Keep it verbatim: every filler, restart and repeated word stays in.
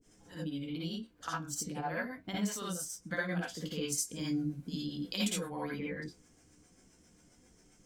community comes together. And this was very much the case in the interwar years.